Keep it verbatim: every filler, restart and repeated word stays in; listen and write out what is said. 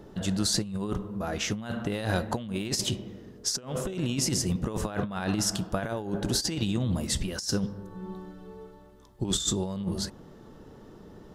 do Senhor baixam a terra com este, são felizes em provar males que para outros seriam uma expiação. O sono